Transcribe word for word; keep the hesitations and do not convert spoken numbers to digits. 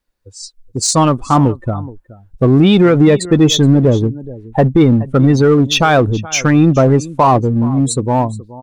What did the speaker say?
the son of Hamilcar, the leader of the expedition in the desert, had been, from his early childhood, trained by his father in the use of arms.